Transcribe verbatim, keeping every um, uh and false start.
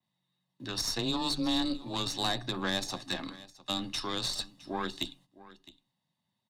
The salesman was like the rest of them, untrustworthy.